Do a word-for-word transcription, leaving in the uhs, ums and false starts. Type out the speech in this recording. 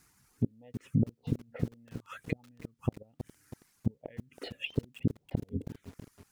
Met boxing trainer Carmelo Prada, who helped shape his style.